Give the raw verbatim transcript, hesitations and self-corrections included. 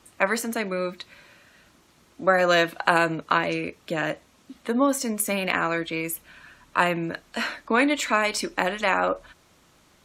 Ever since I moved where I live, um, I get the most insane allergies. I'm going to try to edit out